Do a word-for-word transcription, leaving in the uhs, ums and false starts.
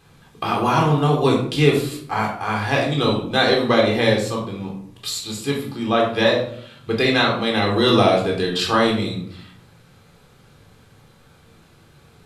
Uh, well, I don't know what gift I, I had. You know, not everybody has something specifically like that, but they not may not realize that they're training